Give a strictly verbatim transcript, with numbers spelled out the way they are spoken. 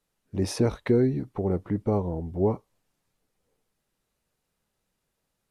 Les cercueils, pour la plupart en bois